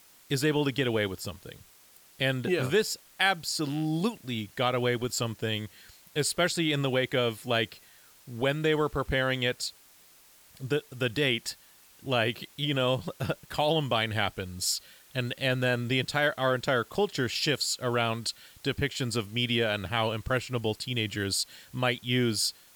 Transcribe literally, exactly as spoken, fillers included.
is able to get away with something. And yeah. this absolutely got away with something, especially in the wake of, like, when they were preparing it, the the date, like, you know, Columbine happens, and and then the entire our entire culture shifts around depictions of media and how impressionable teenagers might use